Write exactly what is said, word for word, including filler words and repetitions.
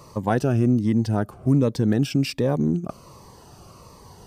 weiterhin jeden Tag hunderte Menschen sterben.